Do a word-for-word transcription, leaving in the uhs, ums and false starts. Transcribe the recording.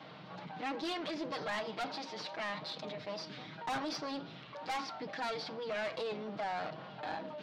Now, game is a bit laggy. That's just a scratch interface. Obviously, that's because we are in the um,